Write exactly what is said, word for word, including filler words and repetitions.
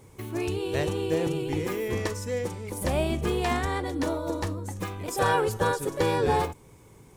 Free. Let them be safe. Save the animals. It's our responsibility.